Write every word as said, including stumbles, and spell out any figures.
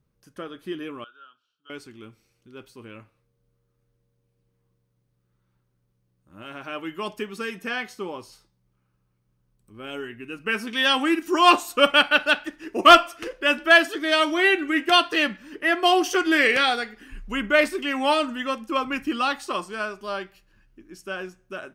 to try to kill him, right? Yeah, basically. The episode here. Uh, we got people saying thanks to us. Very good. That's basically a win for us. What? That's basically a win. We got him emotionally. Yeah, like we basically won. We got to admit he likes us. Yeah, it's like it's that. It's that